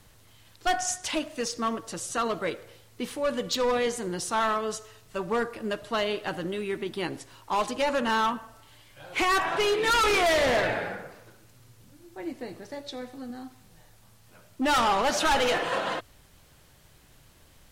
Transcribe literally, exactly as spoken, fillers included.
Let's take this moment to celebrate before the joys and the sorrows, the work and the play of the new year begins. All together now. Happy New Year! What do you think? Was that joyful enough? No, let's try it again.